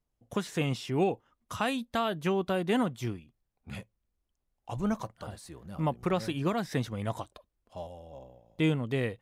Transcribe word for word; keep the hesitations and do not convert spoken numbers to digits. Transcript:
星選手を書いた状態でのじゅうい。ね、危なかったですよね。はい、まあ、プラス五十嵐選手もいなかったっていうので、